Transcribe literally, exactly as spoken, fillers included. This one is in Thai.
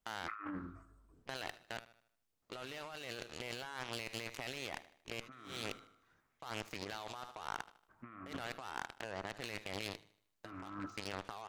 อ่านั่นแหละเราเรียกว่าเลนเลนล่างเลนเลนแครี่อ่ะเลนที่ฝั่งสีเรามากกว่าไม่น้อยกว่าเออนั่นคือเลนแครี่ฝั่งสีของเขา